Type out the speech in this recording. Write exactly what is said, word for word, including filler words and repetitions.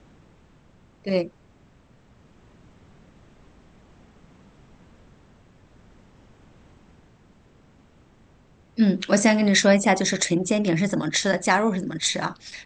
对，嗯，我先跟你说一下，就是纯煎饼是怎么吃的，加肉是怎么吃啊？